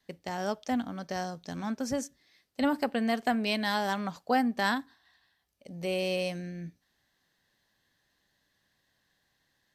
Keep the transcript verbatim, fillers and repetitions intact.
que te adopten o no te adopten, ¿no? Entonces tenemos que aprender también a darnos cuenta de